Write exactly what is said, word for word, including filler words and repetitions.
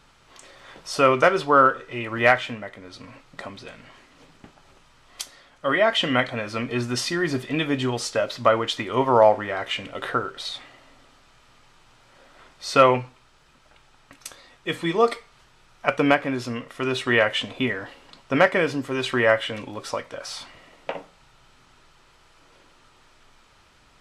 So that is where a reaction mechanism comes in. A reaction mechanism is the series of individual steps by which the overall reaction occurs. So, if we look at the mechanism for this reaction here, the mechanism for this reaction looks like this.